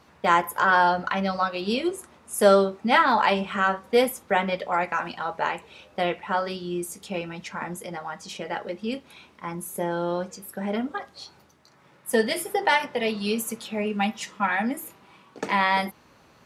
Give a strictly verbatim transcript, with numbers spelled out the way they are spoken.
that um, I no longer use. So now I have this branded Origami Elle bag that I probably use to carry my charms, and I want to share that with you. And so just go ahead and watch. So this is the bag that I use to carry my charms, and